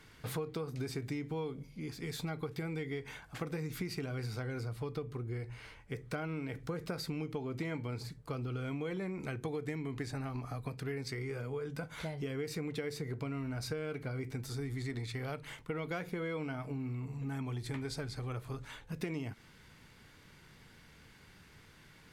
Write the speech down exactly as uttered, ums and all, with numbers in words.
Fotos de ese tipo, es, es una cuestión de que aparte es difícil a veces sacar esas fotos porque están expuestas muy poco tiempo. Cuando lo demuelen, al poco tiempo empiezan a, a construir enseguida de vuelta. Claro. Y hay veces, muchas veces que ponen una cerca, ¿viste? Entonces es difícil en llegar, pero cada vez que veo una, un, una demolición de esa, le saco la foto. Las tenía.